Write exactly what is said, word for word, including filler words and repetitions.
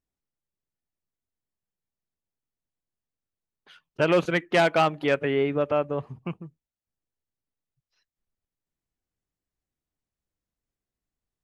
चलो उसने क्या काम किया था यही बता दो।